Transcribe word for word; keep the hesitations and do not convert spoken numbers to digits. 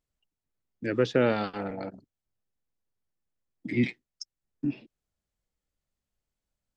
يا باشا.